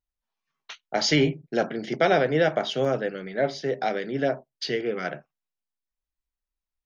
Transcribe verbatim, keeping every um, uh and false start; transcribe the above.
Así, la principal avenida pasó a denominarse Avenida Che Guevara.